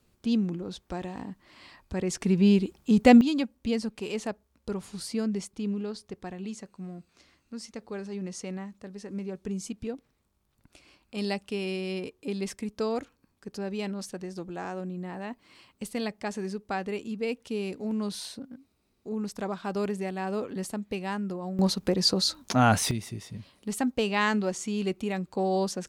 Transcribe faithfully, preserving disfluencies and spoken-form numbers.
estímulos para, para escribir. Y también yo pienso que esa profusión de estímulos te paraliza, como, no sé si te acuerdas, hay una escena, tal vez medio al principio, en la que el escritor, que todavía no está desdoblado ni nada, está en la casa de su padre y ve que unos, unos trabajadores de al lado le están pegando a un oso perezoso. Ah, sí, sí, sí. Le están pegando así, le tiran cosas,